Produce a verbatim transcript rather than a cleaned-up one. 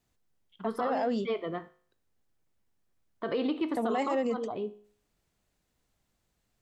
طب حاسه حلو قوي قوي. الساده ده. طب ايه ليكي في طب والله السلطات حلو جدا. ولا ايه؟